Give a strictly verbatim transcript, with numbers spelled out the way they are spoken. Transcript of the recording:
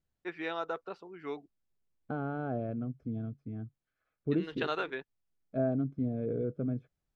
T V é uma adaptação do jogo. Ah, é, não tinha, não tinha. E Por não isso, tinha nada a ver. é, não tinha. Eu também